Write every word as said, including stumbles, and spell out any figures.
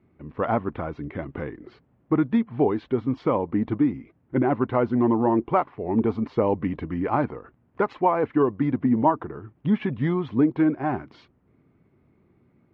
for advertising campaigns. But a deep voice doesn't sell B two B, and advertising on the wrong platform doesn't sell B two B either. That's why if you're a B two B marketer, you should use LinkedIn ads.